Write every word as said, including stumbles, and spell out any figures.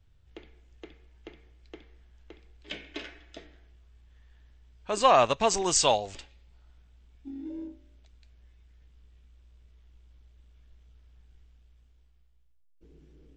Huzzah! The puzzle is solved!